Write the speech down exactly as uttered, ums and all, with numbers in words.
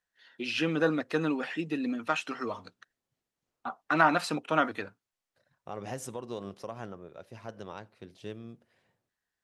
الgym ده المكان الوحيد اللي ما ينفعش تروح لوحدك، أ أنا عن نفسي مقتنع بكده. أنا باحس برضه إن بصراحة لمّا بيبقى في حد معاك في الgym